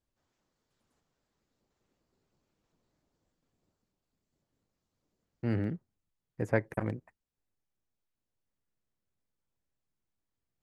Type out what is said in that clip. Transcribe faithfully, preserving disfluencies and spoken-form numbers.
Ujú, exactamente.